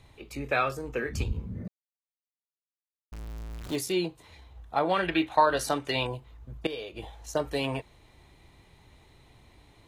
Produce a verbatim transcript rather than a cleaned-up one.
two thousand thirteen. You see, I wanted to be part of something big, something